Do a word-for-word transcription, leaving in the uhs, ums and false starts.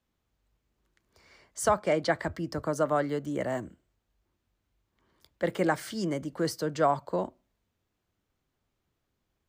So che hai già capito cosa voglio dire, perché la fine di questo gioco